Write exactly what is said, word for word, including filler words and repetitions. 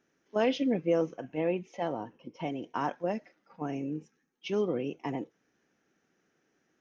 Explosion reveals a buried cellar containing artwork, coins, jewelry and an